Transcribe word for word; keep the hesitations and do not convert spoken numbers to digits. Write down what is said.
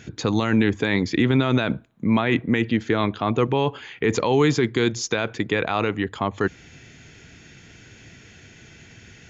to learn new things, even though that might make you feel uncomfortable. It's always a good step to get out of your comfort